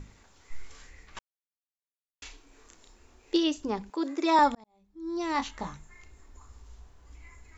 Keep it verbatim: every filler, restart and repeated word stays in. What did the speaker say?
песня кудрявая няшка